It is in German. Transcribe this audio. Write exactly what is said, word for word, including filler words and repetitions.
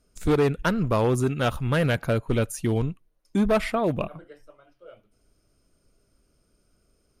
für den Anbau sind nach meiner Kalkulation überschaubar.